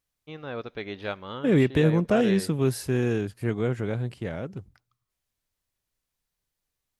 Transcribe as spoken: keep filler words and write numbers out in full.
E na outra eu peguei Eu ia diamante, aí eu perguntar isso, parei. você chegou a jogar ranqueado?